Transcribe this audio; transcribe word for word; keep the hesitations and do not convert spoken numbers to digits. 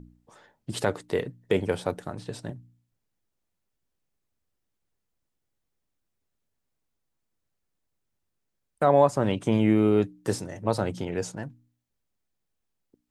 行きたくて勉強したって感じですね。あ、もうまさに金融ですね。まさに金融ですね。